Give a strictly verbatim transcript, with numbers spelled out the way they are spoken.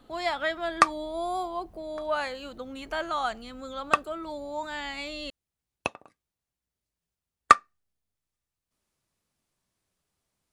กูอยากให้มันรู้ว่ากูอะอยู่ตรงนี้ตลอดไงมึงแล้วมันก็รู้ไง